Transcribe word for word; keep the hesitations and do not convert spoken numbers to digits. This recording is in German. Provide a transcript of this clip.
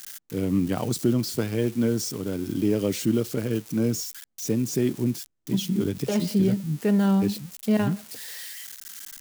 ähm, ja, Ausbildungsverhältnis oder Lehrer-Schüler-Verhältnis, Sensei und Deshi oder Deshi? Deshi, genau. Deshi. Ja. Mhm.